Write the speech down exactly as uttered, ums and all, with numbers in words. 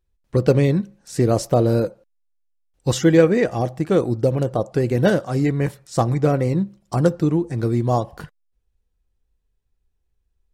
ප්‍රථමයෙන් සිරස්තල. ඔස්ට්‍රේලියාවේ ආර්ථික උද්දමන තත්ත්වය ගැන I M F සංවිධානයෙන් අනතුරු ඇඟවීමක්.